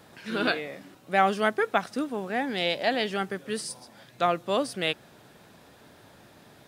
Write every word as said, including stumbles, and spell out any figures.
Puis, euh, ben, on joue un peu partout, pour vrai, mais elle, elle joue un peu plus dans le poste, mais